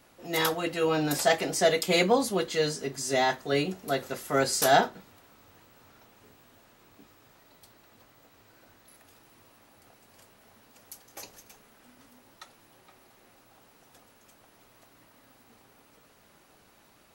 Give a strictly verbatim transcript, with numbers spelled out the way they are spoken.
Now we're doing the second set of cables, which is exactly like the first set.